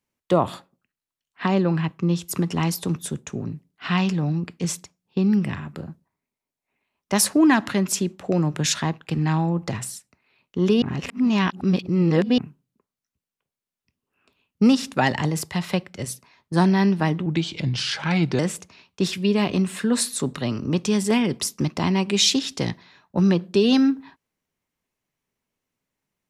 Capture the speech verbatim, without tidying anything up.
Doch Heilung hat nichts mit Leistung zu tun. Heilung ist Hingabe. Das Huna-Prinzip Pono beschreibt genau das. Nicht, weil alles perfekt ist, sondern weil du dich entscheidest, dich wieder in Fluss zu bringen, mit dir selbst, mit deiner Geschichte und mit dem,